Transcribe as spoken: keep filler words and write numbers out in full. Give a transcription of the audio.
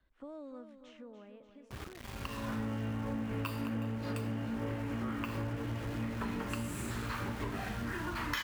full of joy at his goodness.